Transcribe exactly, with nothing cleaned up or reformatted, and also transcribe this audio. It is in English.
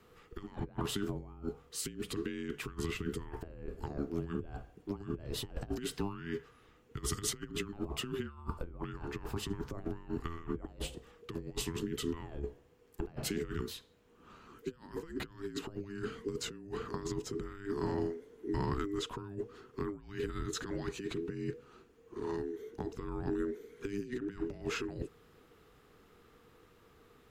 And the receiver seems to be transitioning to that ball uh, really, really well. So of these three, and sitting as your number two here, we have Jefferson and Program, and most Devil listeners need to know about T. Higgins. Yeah, I think uh, he's probably the two as of today uh, uh, in this crew, and really it's kind of like he can be um, up there. I mean, he, he can be a ball